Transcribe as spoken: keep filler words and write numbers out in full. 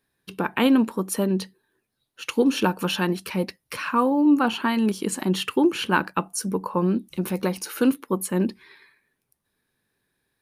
bei einem Prozent Stromschlagwahrscheinlichkeit kaum wahrscheinlich ist, einen Stromschlag abzubekommen im Vergleich zu fünf Prozent,